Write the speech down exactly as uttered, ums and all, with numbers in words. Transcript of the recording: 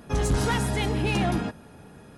Just trust in him.